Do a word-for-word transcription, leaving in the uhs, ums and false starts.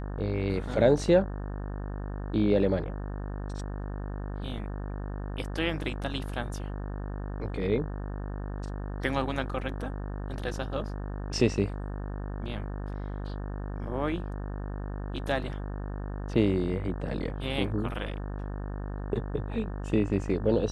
eh, Francia y Alemania. Bien. Estoy entre Italia y Francia. Ok. ¿Tengo alguna correcta entre esas dos? Sí, sí. Bien. Voy. Italia. Sí, es Italia. Bien, uh-huh. Correcto. Sí, sí, sí. Bueno,